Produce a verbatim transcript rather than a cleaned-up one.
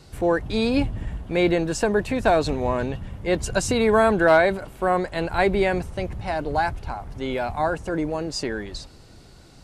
For E, made in December two thousand one, it's a C D ROM drive from an I B M ThinkPad laptop, the uh, R thirty-one series.